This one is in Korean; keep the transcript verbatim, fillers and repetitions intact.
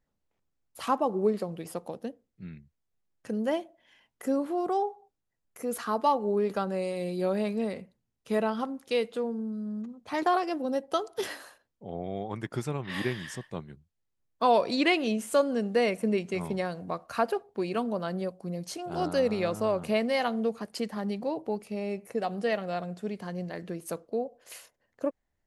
사 박 오 일 정도 있었거든? 음. 근데 그 후로 그 사 박 오 일간의 여행을 걔랑 함께 좀 달달하게 보냈던? 어, 근데 그 사람은 일행이 있었다며. 어, 일행이 있었는데, 근데 이제 어. 그냥 막 가족 뭐 이런 건 아니었고, 그냥 친구들이어서 아, 걔네랑도 같이 다니고, 뭐 걔, 그 남자애랑 나랑 둘이 다닌 날도 있었고,